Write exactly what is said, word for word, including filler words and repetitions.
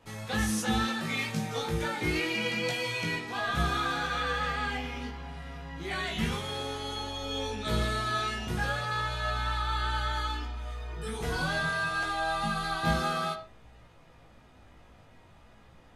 Kasakit o kalipay, yayungan ng duha.